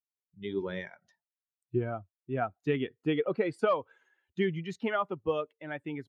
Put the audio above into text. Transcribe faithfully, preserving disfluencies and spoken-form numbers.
new land. Yeah. Yeah. Dig it. Dig it. Okay. So, dude, you just came out with a book, and I think it's